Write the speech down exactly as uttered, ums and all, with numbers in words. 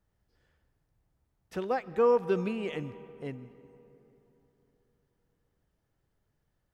To let go of the me and, and